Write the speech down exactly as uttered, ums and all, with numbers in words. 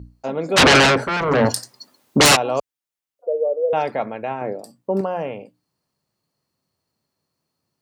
แล้วมันเกิดอะไรขึ้นเนาะด่าแล้วจะย้อนเวลากลับมาได้เหรอก็ไม่